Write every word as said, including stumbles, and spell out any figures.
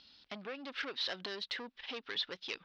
and bring the proofs of those two papers with you.